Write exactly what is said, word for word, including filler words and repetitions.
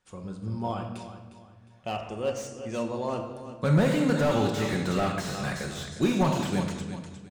from his mic. After this, he's on the line. When making the double chicken deluxe at Macca's, we wanted to